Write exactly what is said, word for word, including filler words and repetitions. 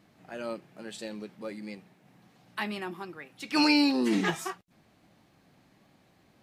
I don't understand what, what you mean. I mean, I'm hungry. Chicken wings!